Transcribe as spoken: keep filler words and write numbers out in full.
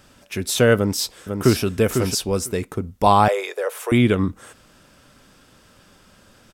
Indentured servants. The crucial difference was they could buy their freedom